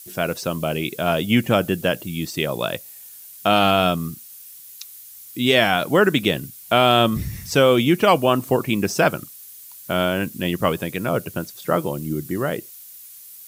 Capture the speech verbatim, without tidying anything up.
out of somebody. Uh, Utah did that to U C L A. Um, yeah, where to begin? Um, so Utah won fourteen to seven. Uh, now you're probably thinking, no, defensive struggle, and you would be right.